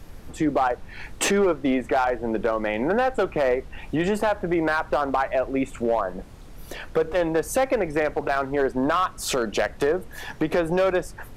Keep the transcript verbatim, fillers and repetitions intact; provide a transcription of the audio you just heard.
to by two of these guys in the domain, and that's okay. You just have to be mapped on by at least one. But then the second example down here is not surjective, because notice